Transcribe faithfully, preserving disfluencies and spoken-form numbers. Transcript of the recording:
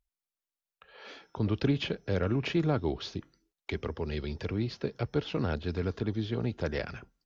Conduttrice era Lucilla Agosti, che proponeva interviste a personaggi della televisione italiana.